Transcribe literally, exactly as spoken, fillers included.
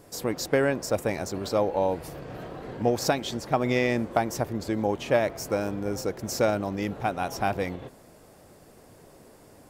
Through experience, I think as a result of more sanctions coming in, banks having to do more checks, then there's a concern on the impact that's having